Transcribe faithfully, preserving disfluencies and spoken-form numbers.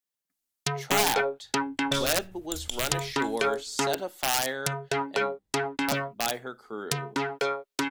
Trapped, Webb was run ashore, set afire and by her crew.